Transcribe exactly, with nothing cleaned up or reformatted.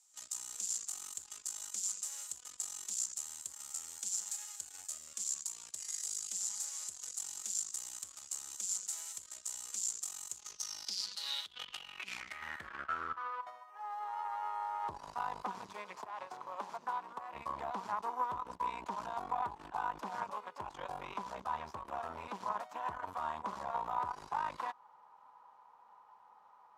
I'm changing status quo, but not letting go. Now the world is being torn apart. A terrible catastrophe, played by your sympathy. What a terrifying world of art. I can't